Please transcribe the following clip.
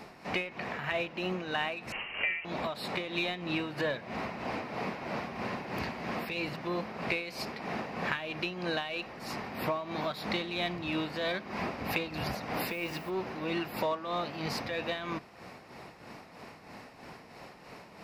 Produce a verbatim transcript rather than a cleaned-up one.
State hiding likes from Australian user. Facebook test hiding likes from Australian user. Facebook will follow Instagram